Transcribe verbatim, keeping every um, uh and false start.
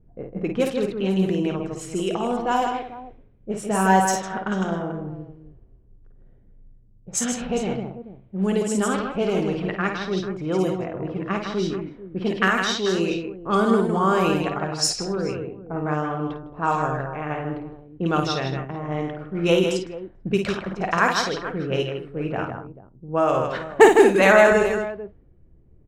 the gift within being able to see all of that is that um, it's not hidden. And when it's not hidden, we can actually deal with it. We can actually we can actually unwind our story around power and emotion and create, become, to actually create freedom. Whoa. There are the